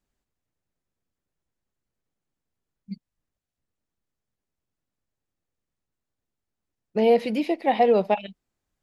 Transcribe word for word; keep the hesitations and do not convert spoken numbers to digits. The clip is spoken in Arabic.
ما هي في دي فكرة حلوة فعلا.